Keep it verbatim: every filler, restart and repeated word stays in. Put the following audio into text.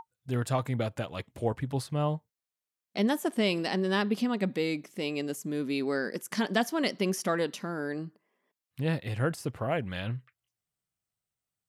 they were talking about that like poor people smell. And that's the thing. And then that became like a big thing in this movie where it's kind of, that's when it things started to turn. Yeah, it hurts the pride, man.